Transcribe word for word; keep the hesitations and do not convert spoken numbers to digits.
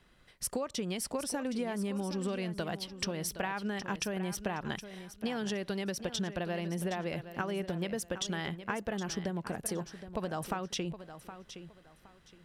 Skôr či neskôr sa ľudia nemôžu zorientovať, čo je správne a čo je nesprávne. Nielen, že je to nebezpečné pre verejné zdravie, ale je to nebezpečné aj pre našu demokraciu, povedal Fauci.